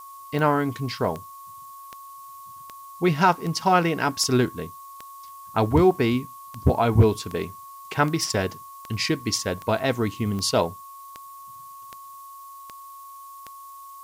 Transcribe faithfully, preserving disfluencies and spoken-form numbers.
in our own control. We have entirely and absolutely. I will be what I will to be, can be said and should be said by every human soul.